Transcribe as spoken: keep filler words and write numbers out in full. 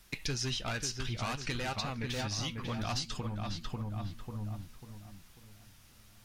Er sich als Privatgelehrter mit Physik und Astronomie.